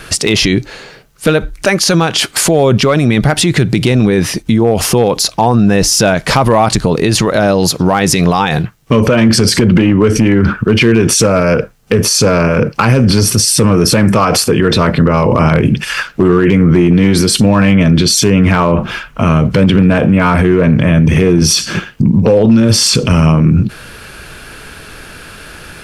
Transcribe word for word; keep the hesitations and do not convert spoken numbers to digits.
issue. Philip, thanks so much for joining me. And perhaps you could begin with your thoughts on this uh, cover article, Israel's Rising Lion. Well, thanks. It's good to be with you, Richard. It's uh, it's. Uh, I had just some of the same thoughts that you were talking about. Uh, we were reading the news this morning and just seeing how uh, Benjamin Netanyahu and and his boldness. Um,